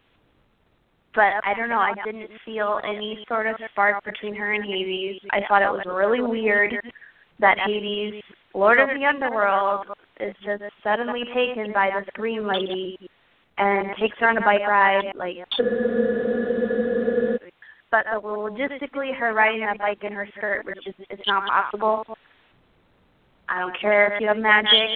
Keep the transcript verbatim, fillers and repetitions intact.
but I don't know, I didn't feel any sort of spark between her and Hades. I thought it was really weird that Hades, Lord of the Underworld, is just suddenly taken by this green lady and takes her on a bike ride, like, but logistically her riding that bike in her skirt, which is it's not possible. I don't care if you have magic.